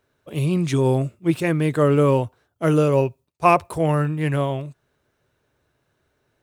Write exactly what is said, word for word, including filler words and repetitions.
Angel, we can't make our little our little popcorn, you know,